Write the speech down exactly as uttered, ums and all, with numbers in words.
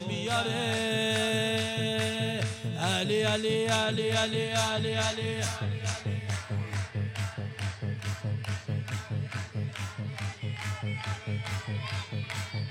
Allez, allez, allez, allez, allez, allez.